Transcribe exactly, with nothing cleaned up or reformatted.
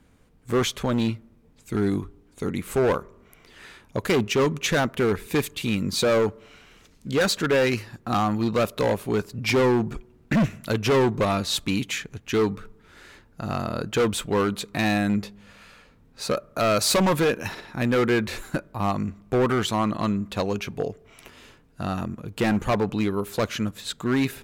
verse twenty through thirty-four. Okay, Job chapter fifteen. So yesterday um, we left off with Job, a Job uh, speech, a Job, uh, Job's words, and so uh, some of it I noted um, borders on unintelligible. Um, again, probably a reflection of his grief.